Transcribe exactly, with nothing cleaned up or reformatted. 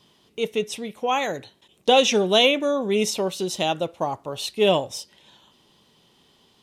if it's required. Does your labor resources have the proper skills?